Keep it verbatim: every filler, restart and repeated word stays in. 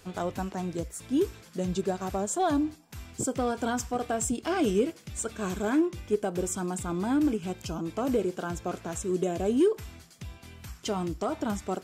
tahu tentang jet ski dan juga kapal selam. Setelah transportasi air, sekarang kita bersama-sama melihat contoh dari transportasi udara yuk. Contoh transportasi